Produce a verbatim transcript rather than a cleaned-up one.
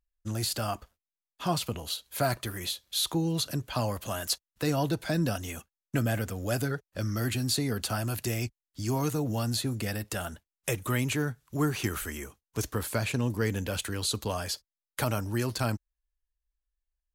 stop. Hospitals, factories, schools, and power plants, they all depend on you. No matter the weather, emergency, or time of day, you're the ones who get it done. At Grainger, we're here for you with professional-grade industrial supplies. Count on real-time